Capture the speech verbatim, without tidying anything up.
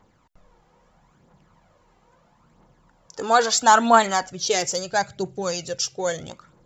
ты можешь нормально отвечать а не как тупой идет школьник